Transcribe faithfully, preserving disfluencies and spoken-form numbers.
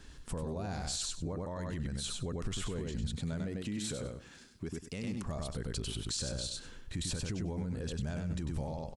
For alas, what arguments, what persuasions can I make use of with any prospect of success to such a woman as Madame Duval?